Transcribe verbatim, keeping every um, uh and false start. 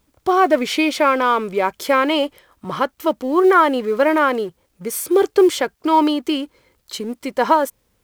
उत्पादविशेषाणां व्याख्याने महत्त्वपूर्णानि विवरणानि विस्मर्तुं शक्नोमीति चिन्तितः अस्मि।